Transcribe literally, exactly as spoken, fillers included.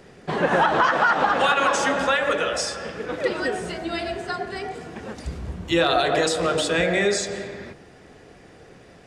Why don't you play with us? Are you insinuating something? Yeah, I guess what I'm saying is,